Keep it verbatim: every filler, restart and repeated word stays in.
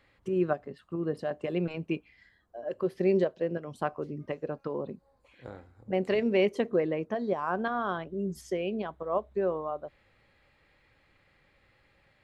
che esclude certi alimenti, eh, costringe a prendere un sacco di integratori. Ah, mentre invece quella italiana insegna proprio ad